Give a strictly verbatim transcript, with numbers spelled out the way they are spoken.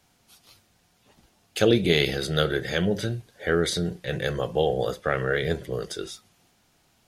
Kelly Gay has noted Hamilton, Harrison, and Emma Bull as primary influences.